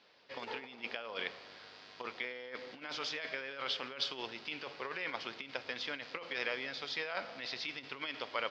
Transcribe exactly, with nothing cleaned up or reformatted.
construir indicadores, porque una sociedad que debe resolver sus distintos problemas, sus distintas tensiones propias de la vida en sociedad, necesita instrumentos para